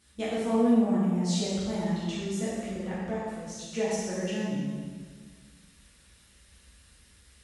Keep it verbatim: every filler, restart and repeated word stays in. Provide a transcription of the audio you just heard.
Yet the following morning, as she had planned, Teresa appeared at breakfast, dressed for her journey.